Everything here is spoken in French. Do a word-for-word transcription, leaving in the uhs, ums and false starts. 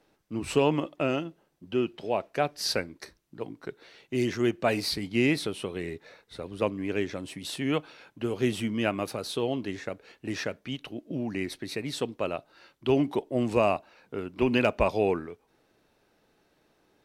Nous sommes un, deux, trois, quatre, cinq. Donc, et je ne vais pas essayer, ce serait, ça vous ennuierait, j'en suis sûr, de résumer à ma façon des chap- les chapitres où les spécialistes ne sont pas là. Donc, on va euh, donner la parole